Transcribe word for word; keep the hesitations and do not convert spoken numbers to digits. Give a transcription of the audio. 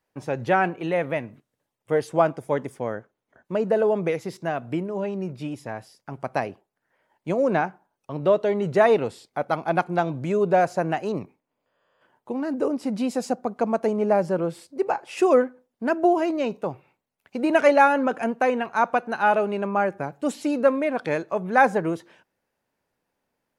sa John eleven, verse one to forty-four, may dalawang beses na binuhay ni Jesus ang patay. Yung una, ang daughter ni Jairus at ang anak ng byuda sa Nain. Kung nandoon si Jesus sa pagkamatay ni Lazarus, di ba, sure, nabuhay niya ito. Hindi na kailangan mag-antay ng apat na araw ni na Martha to see the miracle of Lazarus